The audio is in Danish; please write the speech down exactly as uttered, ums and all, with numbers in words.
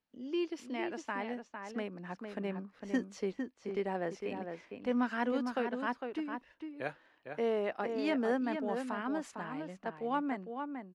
lille snært og sejle smag, man har kunnet fornemme, fornemme til, til, til det, der har været skændelig. Den var ret udtrykt, ret dyb. Ja, ja. Øh, og øh, i og med, at man bruger farmet snegle, der bruger man